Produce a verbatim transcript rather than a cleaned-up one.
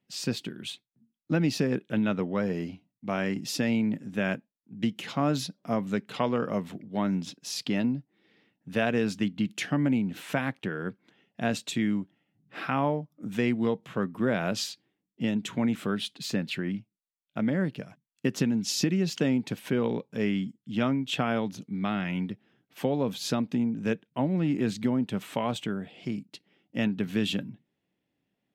sisters. Let me say it another way by saying that because of the color of one's skin, that is the determining factor as to how they will progress in twenty-first century America. It's an insidious thing to fill a young child's mind full of something that only is going to foster hate and division.